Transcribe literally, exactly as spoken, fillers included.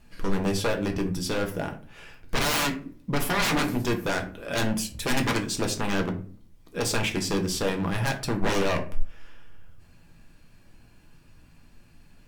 I mean, they certainly didn't deserve that. But I, before I went and did that, and to anybody that's listening, I would essentially say the same. I had to weigh up